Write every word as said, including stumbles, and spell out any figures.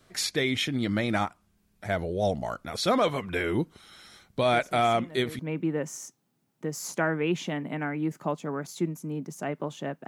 station, you may not have a Walmart. Now, some of them do, but um, if maybe this this starvation in our youth culture where students need discipleship